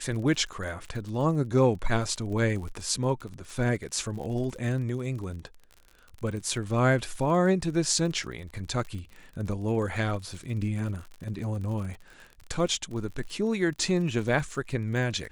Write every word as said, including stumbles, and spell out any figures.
and witchcraft had long ago passed away with the smoke of the faggots from old and New England, but it survived far into this century in Kentucky and the lower halves of Indiana and Illinois, touched with a peculiar tinge of African magic